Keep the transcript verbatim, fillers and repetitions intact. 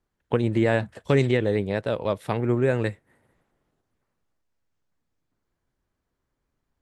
คนอินเดียคนอินเดียอะไรอย่างเงี้ยแต่แบบฟังไม่รู้เรื่องเลย